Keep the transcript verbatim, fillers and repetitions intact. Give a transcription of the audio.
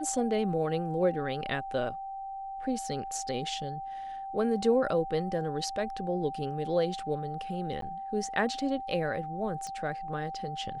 Sunday morning loitering at the precinct station when the door opened and a respectable-looking middle-aged woman came in, whose agitated air at once attracted my attention.